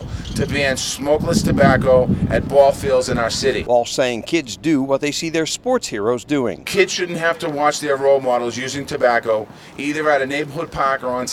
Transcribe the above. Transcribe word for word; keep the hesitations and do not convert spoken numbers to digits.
to ban smokeless tobacco at ball fields in our city. While saying kids do what they see their sports heroes doing. Kids shouldn't have to watch their role models using tobacco either at a neighborhood park or on